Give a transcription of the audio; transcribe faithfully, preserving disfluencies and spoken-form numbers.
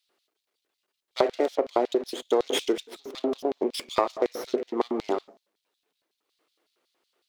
Seither verbreitet sich Deutsch durch Zuwanderung und Sprachwechsel immer mehr.